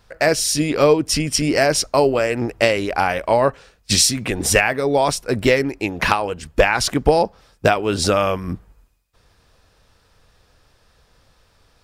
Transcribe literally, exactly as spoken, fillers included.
S C O T T S O N A I R. Did you see Gonzaga lost again in college basketball? That was... um.